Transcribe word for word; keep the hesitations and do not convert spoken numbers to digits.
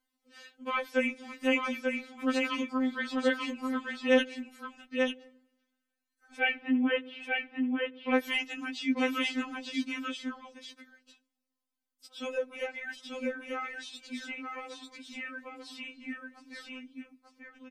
My faith, they my faith, for they will prove resurrection from the dead, from the dead. Faith in which, faith in which, by faith in which you, by faith in which you give us your Holy Spirit, so that we have ears, so that we have ears to hear, and eyes to hear, and see you, and see you.